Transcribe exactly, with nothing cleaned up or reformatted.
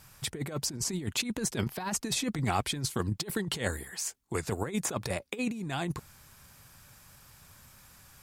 Pickups and see your cheapest and fastest shipping options from different carriers with rates up to eighty-nine percent.